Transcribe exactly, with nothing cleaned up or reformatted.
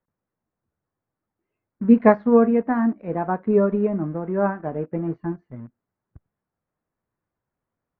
Bi kasu horietan erabaki horien ondorioa garaipena izan zen.